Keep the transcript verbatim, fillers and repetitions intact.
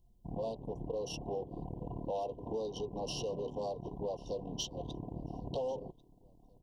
leków, proszku o artykułach żywnościowych, o artykułach chemicznych. To